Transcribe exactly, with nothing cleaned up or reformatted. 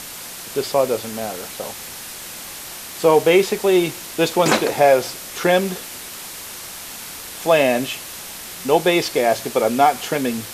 This saw doesn't matter. So, so basically, this one has trimmed flange, no base gasket, but I'm not trimming